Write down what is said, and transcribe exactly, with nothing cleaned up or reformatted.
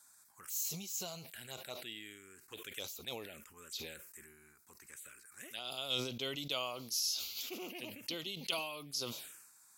ほら、スミス&田中というポッドキャストね、俺らの友達がやってるポッドキャストあるじゃない？ああ、uh, The Dirty Dogs. The Dirty Dogs of